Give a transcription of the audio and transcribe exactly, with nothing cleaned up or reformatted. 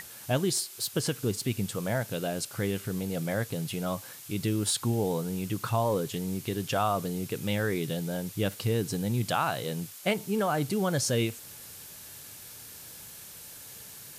at least specifically speaking to America, that is created for many Americans. You know, you do school and then you do college and you get a job and you get married and then you have kids and then you die. And, and you know, I do want to say